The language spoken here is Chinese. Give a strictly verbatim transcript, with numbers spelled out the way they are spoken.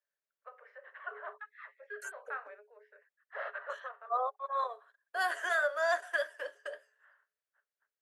呃，不是，不是这种范围的故事。哦，那那